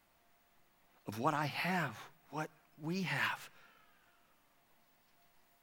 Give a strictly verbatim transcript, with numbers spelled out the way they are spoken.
of what I have, what we have.